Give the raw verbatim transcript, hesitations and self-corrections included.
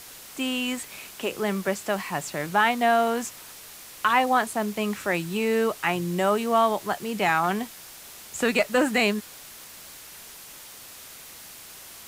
Caitlin Bristow has her vinos. I want something for you. I know you all won't let me down. So get those names.